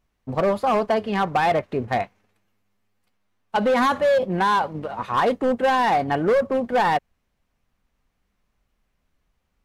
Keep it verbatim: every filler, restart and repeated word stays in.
भरोसा होता है कि यहाँ बायर एक्टिव है। अब यहाँ पे ना हाई टूट रहा है ना लो टूट रहा है,